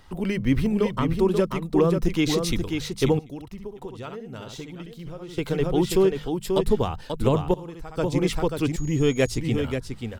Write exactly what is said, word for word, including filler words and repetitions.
গুলি বিভিন্ন আন্তর্জাতিক উড়ান থেকে এসেছিল এবং কর্তৃপক্ষ জানেন না সেগুলি কিভাবে সেখানে পৌঁছয় অথবা লটবহরে থাকা জিনিসপত্র চুরি হয়ে গেছে কিনা